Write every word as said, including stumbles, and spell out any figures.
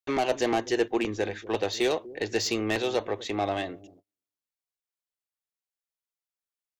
L'emmagatzematge de purins de l'explotació és de cinc mesos aproximadament.